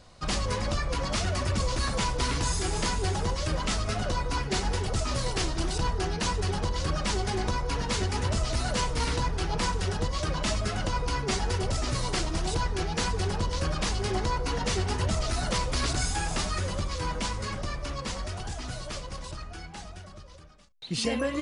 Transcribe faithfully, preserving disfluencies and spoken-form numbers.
J'aime